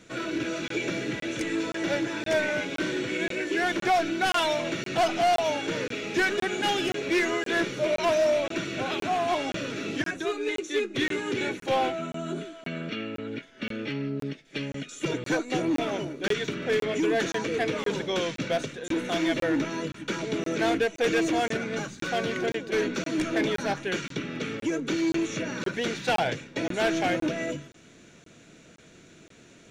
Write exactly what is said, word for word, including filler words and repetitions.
And then you don't know, oh, you don't know you're beautiful, oh, you don't need to be beautiful. So come on. They used to play One Direction ten years ago, best song ever. Now they play this one in twenty twenty-three, ten years after. You're being shy. I'm not shy.